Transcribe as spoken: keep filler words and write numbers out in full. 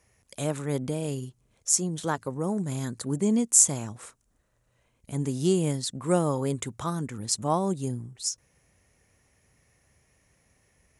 Every day seems like a romance within itself, and the years grow into ponderous volumes.